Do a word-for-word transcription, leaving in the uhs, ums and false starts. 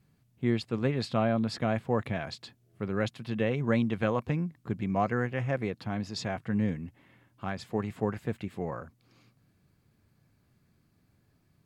Here's the latest Eye on the Sky forecast. For the rest of today, rain developing, could be moderate or heavy at times this afternoon. Highs forty-four to fifty-four.